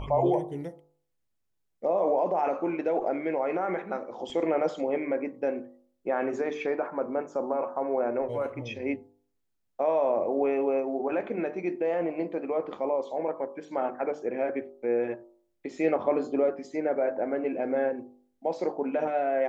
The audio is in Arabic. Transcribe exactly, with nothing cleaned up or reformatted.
فهو الموارد كلها. اه وقضى على كل ده وامنه. اي نعم احنا خسرنا ناس مهمه جدا، يعني زي الشهيد احمد منسي الله يرحمه، يعني الله هو اكيد يرحمه. شهيد. اه و و ولكن نتيجه ده يعني ان انت دلوقتي خلاص عمرك ما بتسمع عن حدث ارهابي في في سينا خالص. دلوقتي سينا بقت امان الامان، مصر كلها